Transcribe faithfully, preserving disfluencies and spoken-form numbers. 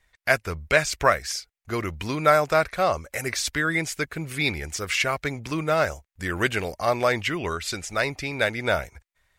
at the best price. Go to Blue Nile dot com and experience the convenience of shopping Blue Nile, the original online jeweler since nineteen ninety-nine.